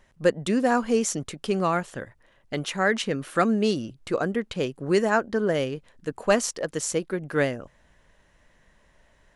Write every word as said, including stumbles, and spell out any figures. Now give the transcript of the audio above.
But do thou hasten to King Arthur, and charge him from me to undertake without delay the quest of the Sacred Grail."